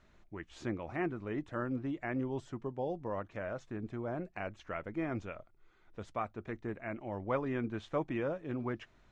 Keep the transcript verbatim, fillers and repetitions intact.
which single-handedly turned the annual Super Bowl broadcast into an adstravaganza. The spot depicted an Orwellian dystopia in which